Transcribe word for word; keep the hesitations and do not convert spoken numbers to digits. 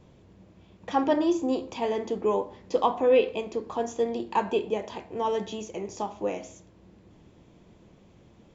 companies need talent to grow to operate and to constantly update their technologies and softwares